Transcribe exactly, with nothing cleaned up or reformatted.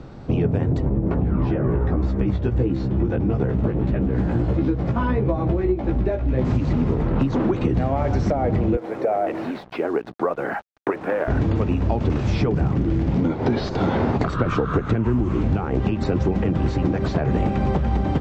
The event, Jared comes face to face with another pretender. He's a time bomb waiting to detonate. He's evil. He's wicked. Now I decide who lives or dies. And he's Jared's brother. Prepare for the ultimate showdown. Not this time. Special Pretender movie, nine, eight Central, N B C next Saturday.